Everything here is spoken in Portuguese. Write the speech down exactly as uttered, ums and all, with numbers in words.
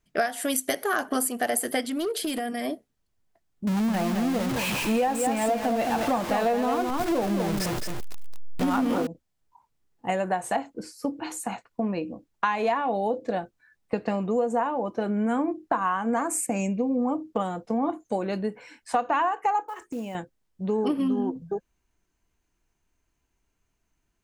Eu acho um espetáculo, assim, parece até de mentira, né? Não é, não é. E assim, e assim ela, ela também. Ah, pronto, ela não amou muito. Não amou. Aí ela dá certo, super certo comigo. Aí a outra, que eu tenho duas, a outra não tá nascendo uma planta, uma folha, de, só tá aquela partinha do, uhum. do, do